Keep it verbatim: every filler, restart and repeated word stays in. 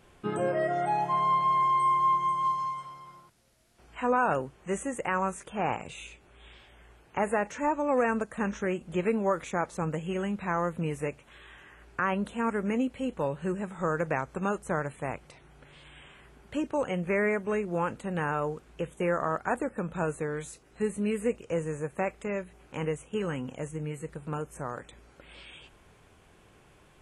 Hello, this is Alice Cash. As I travel around the country giving workshops on the healing power of music, I encounter many people who have heard about the Mozart effect. People invariably want to know if there are other composers whose music is as effective and as healing as the music of Mozart.